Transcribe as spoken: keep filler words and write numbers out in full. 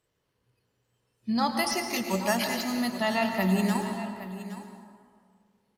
Nótese que el potasio es un metal alcalino